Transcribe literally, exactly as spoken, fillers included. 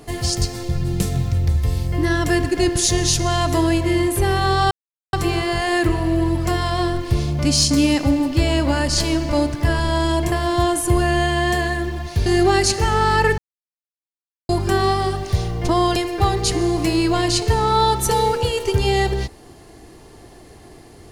Nawet gdy przyszła wojny zawierucha, Tyś nie ugięła się pod kata złem. Byłaś hartucha, poliem bądź mówiłaś nocą i dniem.